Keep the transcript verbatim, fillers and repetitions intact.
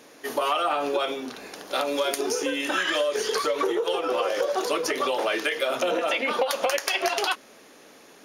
罷啦，幸運幸運是呢個上天安排所剩落嚟的啊！